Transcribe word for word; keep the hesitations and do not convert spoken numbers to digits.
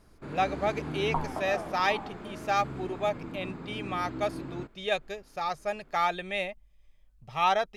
लगभग एक सए साठि ईसा पूर्वक एंटीमाकस द्वितीयक शासनकालमे, भारत